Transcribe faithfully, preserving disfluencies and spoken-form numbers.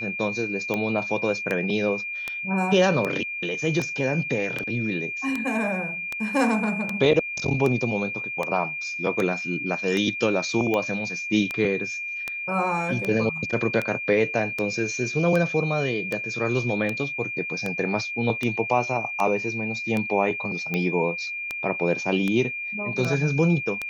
entonces les tomo una foto desprevenidos. Ajá. Quedan horribles, ellos quedan terribles. Pero es un bonito momento que guardamos. Luego las, las edito, las subo, hacemos stickers Ah, y qué tenemos padre. nuestra propia carpeta. Entonces es una buena forma de, de atesorar los momentos porque pues entre más uno tiempo pasa, a veces menos tiempo hay con los amigos para poder salir. No, Entonces claro. es bonito.